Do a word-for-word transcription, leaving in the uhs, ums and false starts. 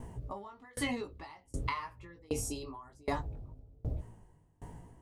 But one person who bets after they see Marcia.